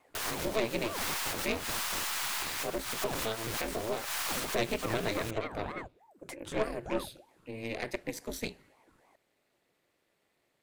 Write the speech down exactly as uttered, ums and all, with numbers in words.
Nah, kayak gini, oke? Terus kita memahamikan bahwa baiknya gimana ya menurut kamu? Terus diajak diskusi.